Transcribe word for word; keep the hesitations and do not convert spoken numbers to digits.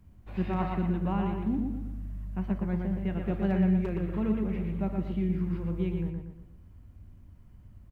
préparation de balles et tout. Là, ça commence à faire. Et puis après, dans le milieu agricole, tu vois, je dis pas que si un jour je reviens